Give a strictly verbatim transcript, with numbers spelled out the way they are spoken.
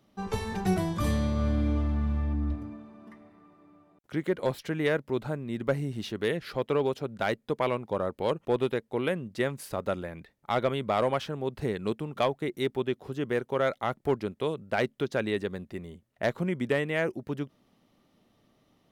Cricket অস্ট্রেলিয়ার প্রধান নির্বাহী হিসেবে সতেরো বছর দায়িত্ব পালন করার পর পদত্যাগ করলেন জেমস সাদারল্যান্ড। আগামী বারো মাসের মধ্যে নতুন কাউকে এ পদে খুঁজে বের করার আগ পর্যন্ত দায়িত্ব চালিয়ে যাবেন তিনি। এখনই বিদায় নেয়ার উপযুক্ত